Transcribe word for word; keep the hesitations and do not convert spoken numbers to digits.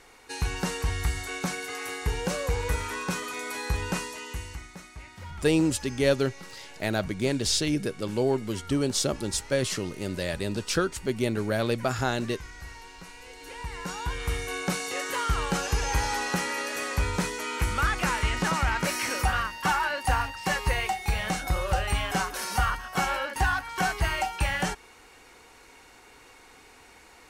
Things together, and I began to see that the Lord was doing something special in that, and the church began to rally behind it.